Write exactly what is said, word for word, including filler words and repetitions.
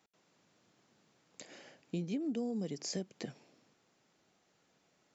едим дома рецепты